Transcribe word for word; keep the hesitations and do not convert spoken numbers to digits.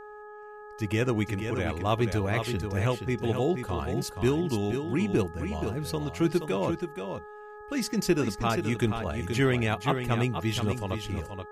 Together we can Together put our can love put into our action love into to help action people to help of all people kinds of all build or build rebuild their rebuild lives on the truth of God. Truth of God. Please consider Please the part consider you can play you can during, play our, during upcoming, our upcoming Visionathon appeal.